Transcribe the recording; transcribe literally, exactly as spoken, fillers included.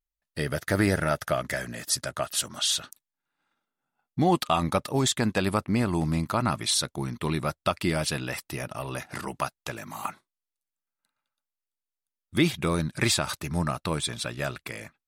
Eivätkä vieraatkaan käyneet sitä katsomassa. Muut ankat uiskentelivat mieluummin kanavissa kuin tulivat takiaisenlehtien alle rupattelemaan. Vihdoin risahti muna toisensa jälkeen,